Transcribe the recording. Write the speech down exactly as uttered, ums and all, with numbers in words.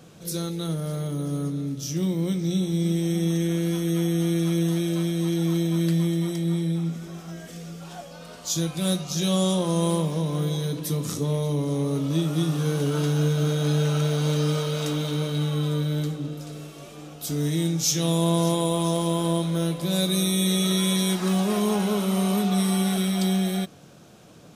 تنام جونی چقدر جای تو خالیه تو این شام غریبونی